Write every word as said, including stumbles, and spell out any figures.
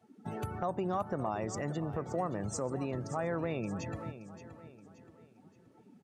helping optimize engine performance over the entire range.